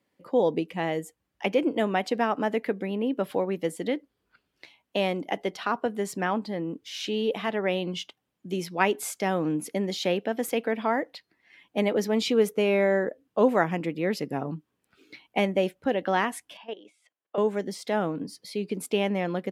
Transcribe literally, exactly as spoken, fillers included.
cool because I didn't know much about Mother Cabrini before we visited. And at the top of this mountain, she had arranged these white stones in the shape of a Sacred Heart. And it was when she was there over one hundred years ago. And they've put a glass case over the stones so you can stand there and look at